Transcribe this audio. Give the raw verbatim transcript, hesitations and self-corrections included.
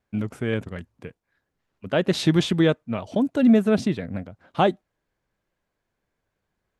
めんどくせえとか言って。もう大体渋々やってのは本当に珍しいじゃん。なんか、はい、